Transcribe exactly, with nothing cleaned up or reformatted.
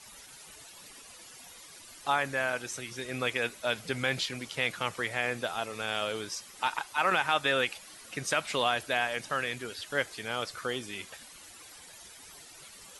I know, just like in like a, a dimension we can't comprehend. I don't know. It was I I don't know how they like conceptualize that and turn it into a script. You know, it's crazy.